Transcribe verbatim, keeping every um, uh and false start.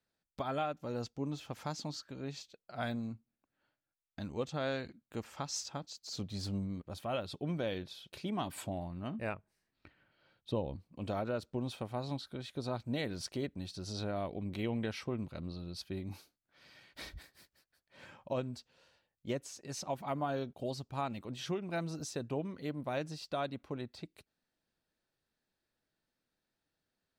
ballert, weil das Bundesverfassungsgericht ein, ein Urteil gefasst hat zu diesem, was war das, Umwelt-Klimafonds, ne? Ja. So, und da hat das Bundesverfassungsgericht gesagt, nee, das geht nicht, das ist ja Umgehung der Schuldenbremse, deswegen. Und jetzt ist auf einmal große Panik. Und die Schuldenbremse ist ja dumm, eben weil sich da die Politik